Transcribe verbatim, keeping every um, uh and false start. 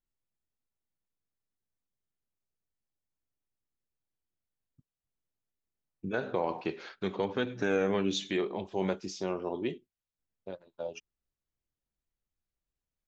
D'accord, ok. Donc en fait, euh, moi je suis informaticien aujourd'hui. Euh,